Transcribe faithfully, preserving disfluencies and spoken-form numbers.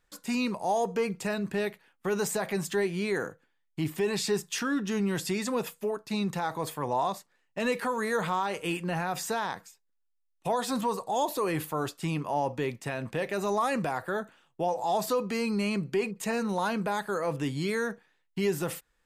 team all Big Ten pick for the second straight year. He finished his true junior season with fourteen tackles for loss and a career-high eight and a half sacks. Parsons was also a first-team all Big Ten pick as a linebacker, while also being named Big Ten Linebacker of the Year. He is the